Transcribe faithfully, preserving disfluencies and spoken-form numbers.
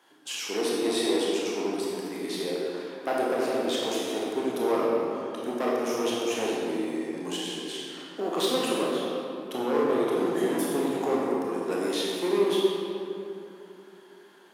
Στις σχολές ηγεσίας, όσο ασχολούμαι στην τεχνική ηγεσία, πάντα υπάρχει ένα βασικό στοιχείο που είναι το όραμα, το οποίο πάρα πολλές φορές ενθουσιάζει τη δημοσία συζήτηση. Ο Καστελάκης το βάζει. Το όραμα για το οποίο είναι αυτό το γενικό όραμα. Δηλαδή, οι ευκαιρίες